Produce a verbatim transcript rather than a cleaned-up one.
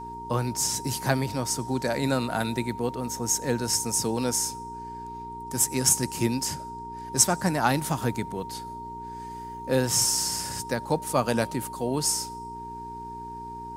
Und ich kann mich noch so gut erinnern an die Geburt unseres ältesten Sohnes, das erste Kind. Es war keine einfache Geburt. Es, der Kopf war relativ groß.